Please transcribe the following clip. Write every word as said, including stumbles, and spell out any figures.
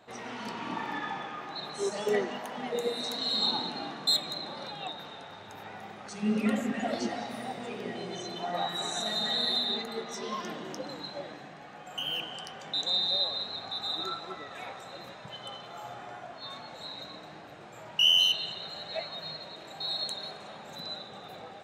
Juniors matchup is seven fifteen.